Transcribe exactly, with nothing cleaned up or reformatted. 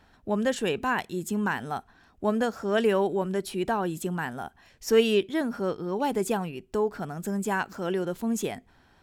我们的水坝已经满了，我们的河流、我们的渠道已经满了，所以任何额外的降雨都可能增加河流的风险。